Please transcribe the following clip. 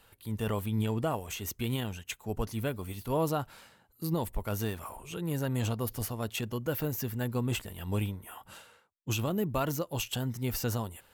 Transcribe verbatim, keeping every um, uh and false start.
Kinterowi nie udało się spieniężyć kłopotliwego wirtuoza, znów pokazywał, że nie zamierza dostosować się do defensywnego myślenia Mourinho. Używany bardzo oszczędnie w sezonie,